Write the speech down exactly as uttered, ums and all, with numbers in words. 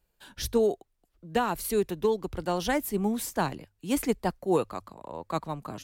что да, все это долго продолжается, и мы устали. Есть ли такое, как, как вам кажется?